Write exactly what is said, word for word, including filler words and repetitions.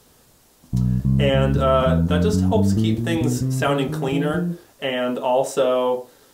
And uh, that just helps keep things sounding cleaner, and also